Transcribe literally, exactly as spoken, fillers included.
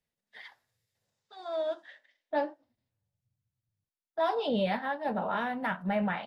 เออ แล้ว แล้วอย่างงี้อะ ถ้าเกิดแบบว่าหนังใหม่ ๆ